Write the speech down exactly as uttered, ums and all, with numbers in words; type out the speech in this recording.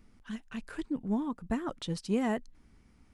I, I couldn't walk about just yet.